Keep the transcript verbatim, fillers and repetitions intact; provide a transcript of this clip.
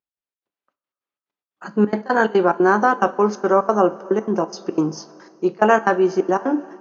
Admeten en l'hivernada la pols groga del pol·len dels pins i cal anar vigilant